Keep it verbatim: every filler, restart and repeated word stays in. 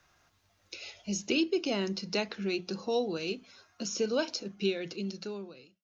As they began to decorate the hallway, a silhouette appeared in the doorway.